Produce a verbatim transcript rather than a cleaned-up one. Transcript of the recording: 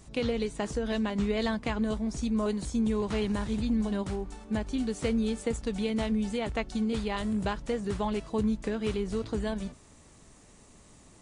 qu'elle et sa sœur Emmanuelle incarneront Simone Signoret et Marilyn Monroe. Mathilde Seigner s'est bien amusée à taquiner Yann Barthès devant les chroniqueurs et les autres invités.